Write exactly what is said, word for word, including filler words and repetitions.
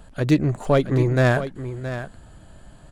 I didn't quite mean that.